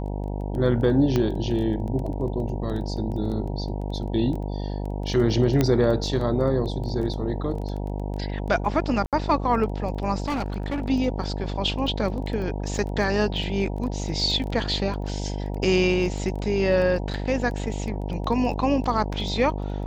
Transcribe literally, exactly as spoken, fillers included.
L'Albanie, j'ai, j'ai beaucoup entendu parler de, cette, de ce, ce pays. Je, j'imagine que vous allez à Tirana et ensuite vous allez sur les côtes. Bah, en fait, on n'a pas fait encore le plan. Pour l'instant, on a pris que le billet parce que franchement, je t'avoue que cette période juillet-août, c'est super cher et c'était euh, très accessible. Donc, comme on, comme on part à plusieurs,